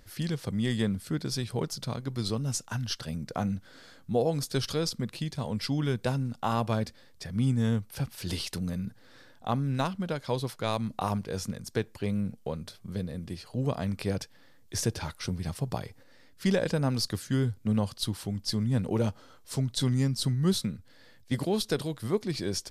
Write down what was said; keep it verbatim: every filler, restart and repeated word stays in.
Viele Familien fühlt es sich heutzutage besonders anstrengend an. Morgens der Stress mit Kita und Schule, dann Arbeit, Termine, Verpflichtungen. Am Nachmittag Hausaufgaben, Abendessen ins Bett bringen und wenn endlich Ruhe einkehrt, ist der Tag schon wieder vorbei. Viele Eltern haben das Gefühl, nur noch zu funktionieren oder funktionieren zu müssen. Wie groß der Druck wirklich ist,